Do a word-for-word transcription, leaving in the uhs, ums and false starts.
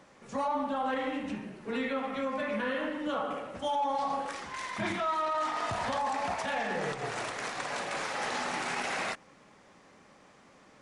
From Dulwich, will you give a big hand for Peter Portelli?